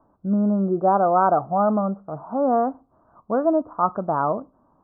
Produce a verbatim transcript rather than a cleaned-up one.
meaning you got a lot of hormones for hair, we're going to talk about